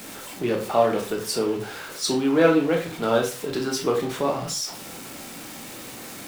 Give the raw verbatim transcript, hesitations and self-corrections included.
we are part of it. So, so we rarely recognize that it is working for us.